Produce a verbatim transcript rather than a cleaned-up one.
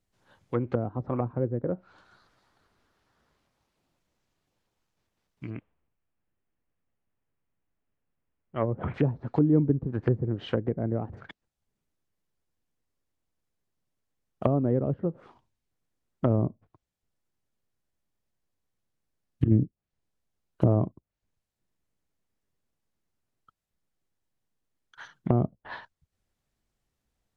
وانت حصل معاك حاجه زي كده؟ مم. اه كان في واحدة كل يوم بنت بتتقتل، مش فاكر انهي واحده. اه نيرة اشرف. اه. مم. اه. اه.